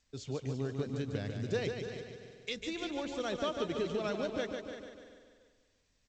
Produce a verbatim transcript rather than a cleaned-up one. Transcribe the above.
This is what Hillary Clinton did back in the day. It's even worse than I thought, though, because when I went back...